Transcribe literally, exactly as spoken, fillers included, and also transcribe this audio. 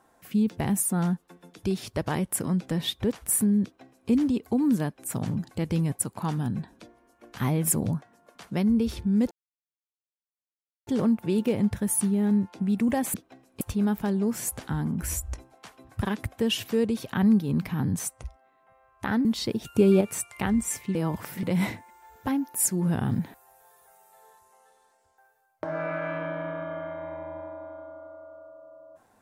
viel besser, dich dabei zu unterstützen, in die Umsetzung der Dinge zu kommen. Also, wenn dich Mittel und Wege interessieren, wie du das Thema Verlustangst praktisch für dich angehen kannst, dann wünsche ich dir jetzt ganz viel auch für beim Zuhören.